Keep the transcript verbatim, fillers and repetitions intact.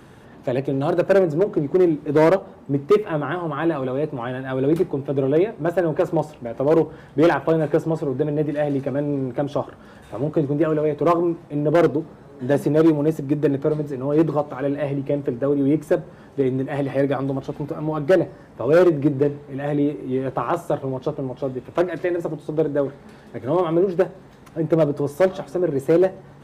فلكن النهارده بيراميدز ممكن يكون الاداره متفقه معاهم على اولويات معينه، اولويه الكونفدراليه مثلا وكاس مصر باعتباره بيلعب فاينل كاس مصر قدام النادي الاهلي كمان كام شهر، فممكن يكون دي اولوياته، رغم ان برضه ده سيناريو مناسب جدا لبيراميدز ان هو يضغط على الاهلي كان في الدوري ويكسب، لان الاهلي هيرجع عنده ماتشات مؤجله، فوارد جدا الاهلي يتعثر في ماتشات من الماتشات دي، ففجاه تلاقي نفسك بتصدر الدوري، لكن هم ما عملوش ده. انت ما بتوصلش حسام الرساله